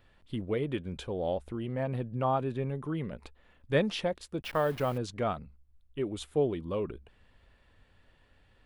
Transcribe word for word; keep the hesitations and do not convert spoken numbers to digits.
He waited until all three men had nodded in agreement, then checked the charge on his gun. It was fully loaded.